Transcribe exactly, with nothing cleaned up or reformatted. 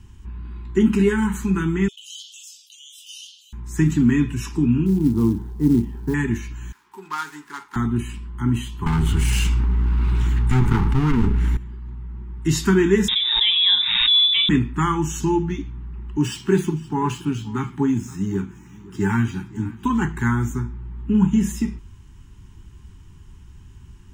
em criar fundamentos, sentimentos comuns aos hemisférios com base em tratados amistosos. Ela propõe estabelecer mental sob os pressupostos da poesia, que haja em toda casa um recital